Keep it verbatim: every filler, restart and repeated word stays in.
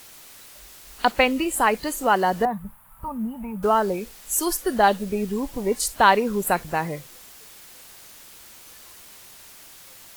ਅਪੈਂਡੀਸਾਈਟਿਸ ਵਾਲਾ ਦਰਦ ਧੁੰਨੀ ਦੇ ਦੁਆਲੇ ਸੁਸਤ ਦਰਦ ਦੇ ਰੂਪ ਵਿੱਚ ਤਾਰੇ ਹੋ ਸਕਦਾ ਹੈ।